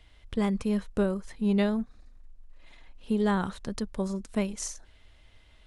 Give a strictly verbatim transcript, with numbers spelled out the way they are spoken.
Plenty of both, you know. He laughed at the puzzled face.